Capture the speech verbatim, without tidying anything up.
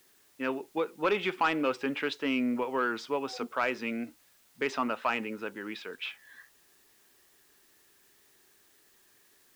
You know, what what did you find most interesting? What was what was surprising based on the findings of your research?